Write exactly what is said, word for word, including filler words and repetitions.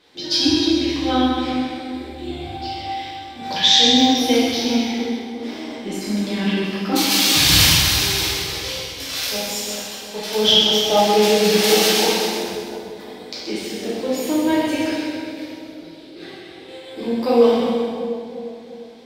Печеньки пекла, украшения всякие. Здесь у меня рыбка. Сейчас попозже поставлю ее в духовку. Здесь вот такой салатик. Руккола.